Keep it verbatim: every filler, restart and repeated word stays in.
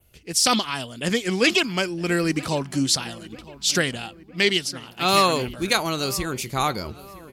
It's some island. I think Lincoln might literally be called Goose Island, straight up. Maybe it's not. I oh, we got one of those here in Chicago.